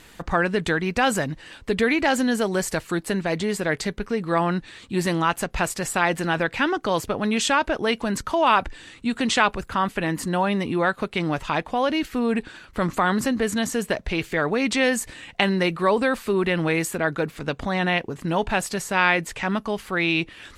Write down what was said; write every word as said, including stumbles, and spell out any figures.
part of the Dirty Dozen. The Dirty Dozen is a list of fruits and veggies that are typically grown using lots of pesticides and other chemicals. But when you shop at Lake Winds Co-op, you can shop with confidence knowing that you are cooking with high quality food from farms and businesses that pay fair wages, and they grow their food in ways that are good for the planet with no pesticides, chemical free.